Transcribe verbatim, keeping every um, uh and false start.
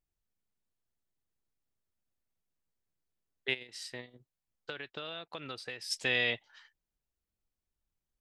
Sí, sí. Sobre todo cuando se, este,